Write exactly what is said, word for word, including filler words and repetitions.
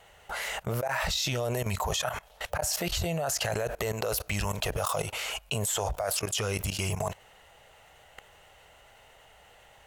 وحشیانه میکشم. پس فکر اینو از کلت بنداز بیرون که بخوای این صحبت رو جای دیگه ایمون.